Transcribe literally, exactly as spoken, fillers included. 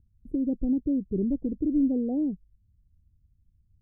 செய்த பணத்தை திரும்ப கொடுத்துருவீங்கள்ல?